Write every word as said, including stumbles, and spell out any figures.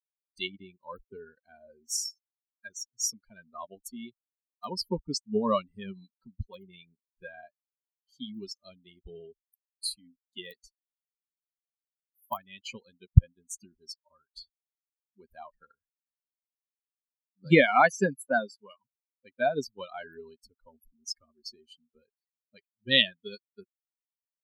dating Arthur as as some kind of novelty. I was focused more on him complaining that he was unable to get financial independence through his art without her. Like, yeah, I sensed that as well. Like, that is what I really took home from this conversation. But, like, man, the, the